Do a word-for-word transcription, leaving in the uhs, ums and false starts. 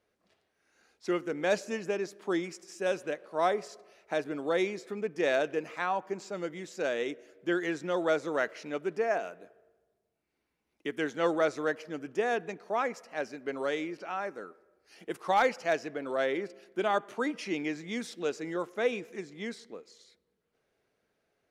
So if the message that is preached says that Christ has been raised from the dead, then how can some of you say there is no resurrection of the dead? If there's no resurrection of the dead, then Christ hasn't been raised either. If Christ hasn't been raised, then our preaching is useless and your faith is useless.